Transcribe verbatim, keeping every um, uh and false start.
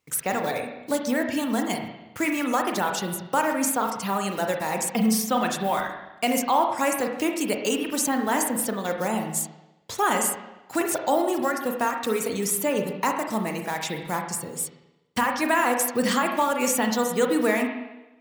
getaway, like European linen, premium luggage options, buttery soft Italian leather bags, and so much more. And is all priced at fifty to eighty percent less than similar brands. Plus, Quince only works with factories that use safe and ethical manufacturing practices. Pack your bags with high-quality essentials you'll be wearing